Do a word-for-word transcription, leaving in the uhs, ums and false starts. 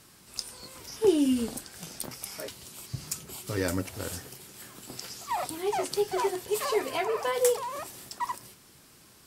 Hey. Oh yeah, much better. Can I just take a little picture of everybody?